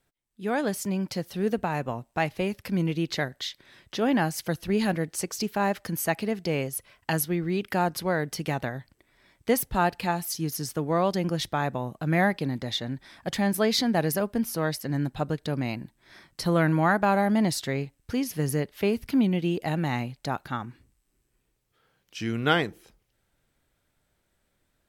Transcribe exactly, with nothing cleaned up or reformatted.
You're listening to Through the Bible by Faith Community Church. Join us for three hundred sixty-five consecutive days as we read God's Word together. This podcast uses the World English Bible, American Edition, a translation that is open source and in the public domain. To learn more about our ministry, please visit faith community m a dot com. June ninth.